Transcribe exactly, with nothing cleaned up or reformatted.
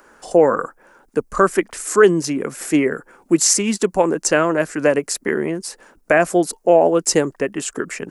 horror, the perfect frenzy of fear, which seized upon the town after that experience, baffles all attempt at description.